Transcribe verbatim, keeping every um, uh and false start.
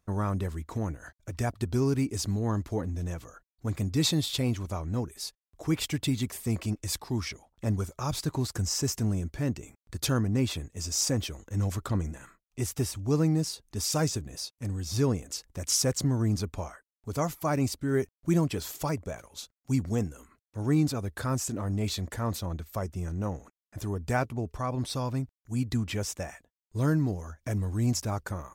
around every corner, adaptability is more important than ever. When conditions change without notice, quick strategic thinking is crucial. And with obstacles consistently impending, determination is essential in overcoming them. It's this willingness, decisiveness, and resilience that sets Marines apart. With our fighting spirit, we don't just fight battles, we win them. Marines are the constant our nation counts on to fight the unknown. And through adaptable problem solving, we do just that. Learn more at marines dot com.